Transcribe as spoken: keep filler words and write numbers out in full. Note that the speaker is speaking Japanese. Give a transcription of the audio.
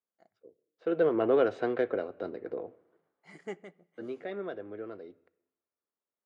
それでも窓ガラスさんかいくらい割ったんだけど、にかいめまで無料なんだ、い